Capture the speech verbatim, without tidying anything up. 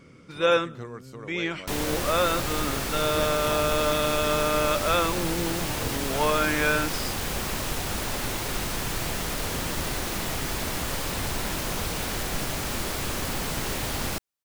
يذبح أبناءهم ويستحيي